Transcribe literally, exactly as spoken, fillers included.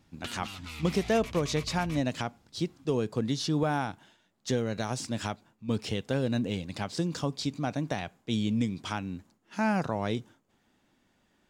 นะครับ Mercator Projection เนี่ยนะครับคิดโดยคนที่ชื่อว่า Gerardus นะครับ Mercator นั่นเองนะครับซึ่งเขาคิดมาตั้งแต่ปีหนึ่งพันห้าร้อย